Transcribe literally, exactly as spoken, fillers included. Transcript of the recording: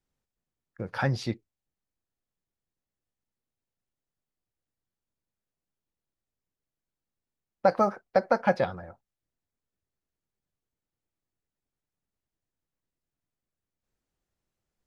그 간식. 딱딱, 딱딱하지 않아요.